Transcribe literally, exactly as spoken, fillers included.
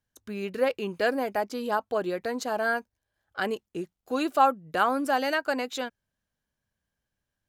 Speed रे इंटरनॅटाची ह्या पर्यटन शारांत? आनी एक्कूय फावट डावन जालें ना कनॅक्शन.